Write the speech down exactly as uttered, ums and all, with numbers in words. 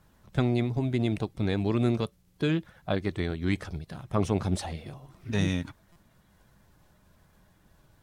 평님, 혼비님 덕분에 모르는 것들 알게 되어 유익합니다. 방송 감사해요. 네.